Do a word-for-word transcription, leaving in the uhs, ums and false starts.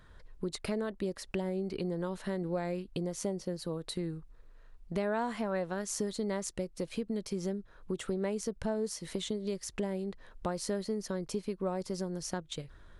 which cannot be explained in an offhand way in a sentence or two. There are, however, certain aspects of hypnotism which we may suppose sufficiently explained by certain scientific writers on the subject.